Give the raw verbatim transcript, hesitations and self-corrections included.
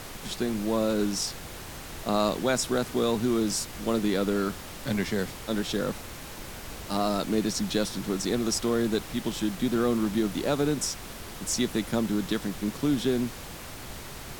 interesting was uh, Wes Rethwell, who is one of the other undersheriff. Undersheriff uh, made a suggestion towards the end of the story that people should do their own review of the evidence and see if they come to a different conclusion.